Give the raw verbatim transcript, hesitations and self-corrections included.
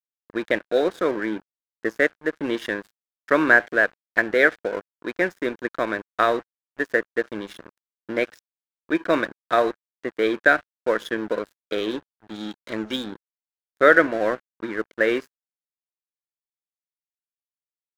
We can also read the set definitions from MATLAB, and therefore we can simply comment out the set definitions. Next, we comment out the data for symbols A, B, and D. Furthermore, we replace